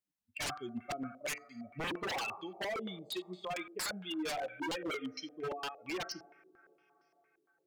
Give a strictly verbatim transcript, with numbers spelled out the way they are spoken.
campo di fare un pressing molto alto, poi in seguito ai cambi eh, Duello è riuscito a riaccettare